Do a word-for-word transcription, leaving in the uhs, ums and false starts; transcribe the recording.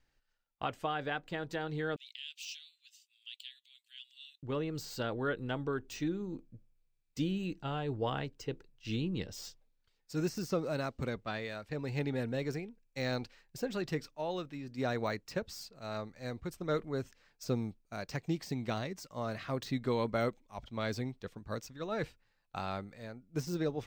Hot five app countdown here on the App Show with Mike Agerbo and Graham Williams. Uh, we're at number two, D I Y Tip Genius. So this is some, an app put out by uh, Family Handyman Magazine, and essentially takes all of these D I Y tips um, and puts them out with some uh, techniques and guides on how to go about optimizing different parts of your life. Um, and this is available